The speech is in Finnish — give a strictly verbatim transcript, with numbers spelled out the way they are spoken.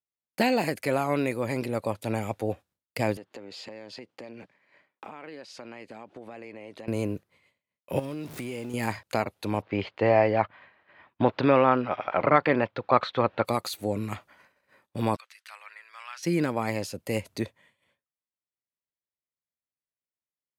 Tällä hetkellä on niinku henkilökohtainen apu käytettävissä ja sitten arjessa näitä apuvälineitä niin on pieniä tarttumapihtejä, ja, mutta me ollaan rakennettu kaksituhattakaksi vuonna omakotitalo, niin me ollaan siinä vaiheessa tehty